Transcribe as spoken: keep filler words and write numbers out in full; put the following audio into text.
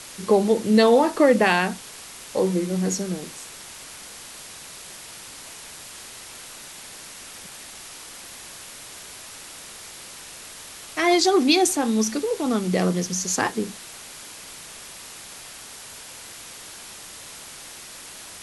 Como não acordar ouvindo Racionais. Ah, eu já ouvi essa música. Como que é o nome dela mesmo, você sabe?